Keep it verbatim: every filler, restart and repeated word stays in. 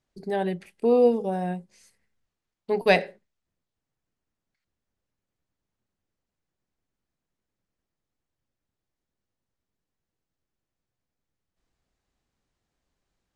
soutenir les plus pauvres. euh. Donc ouais.